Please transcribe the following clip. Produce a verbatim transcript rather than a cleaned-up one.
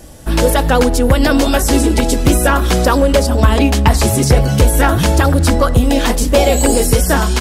Usaka uchi wana muma suzi ndichipisa. Changu ndesha ngari ashisi shekukesa. Changu chipo ini hatipere kungesesa.